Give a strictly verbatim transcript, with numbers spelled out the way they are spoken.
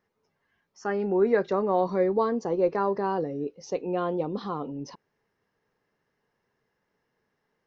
細妹約左我去灣仔嘅膠嘉里食晏飲下午茶